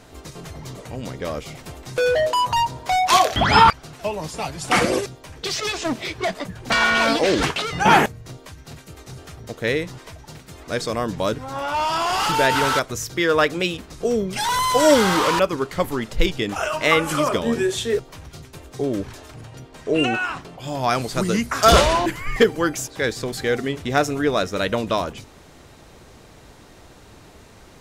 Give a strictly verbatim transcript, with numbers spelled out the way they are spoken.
Oh my gosh. Oh! Hold on, stop, just stop. Just listen. Oh. Okay. Life's unarmed, bud. Too bad you don't got the spear like me. Ooh. Ooh, another recovery taken, and he's gone. Ooh. Ooh. Oh, I almost had the. Uh, it works. This guy is so scared of me. He hasn't realized that I don't dodge.